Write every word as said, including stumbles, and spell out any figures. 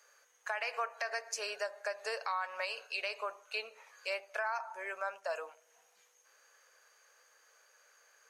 கடைகொட்டகச் செய்தக்கது ஆண்மை இடைகொட்கின் ஏற்றா விழுமம் தரும்.